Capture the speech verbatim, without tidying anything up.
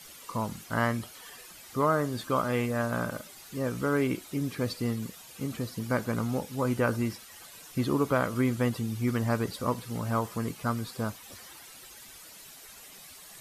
com, and Brian's got a uh, yeah very interesting interesting background, and what what he does is he's all about reinventing human habits for optimal health when it comes to